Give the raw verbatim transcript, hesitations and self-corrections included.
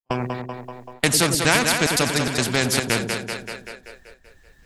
And so that's been something that has been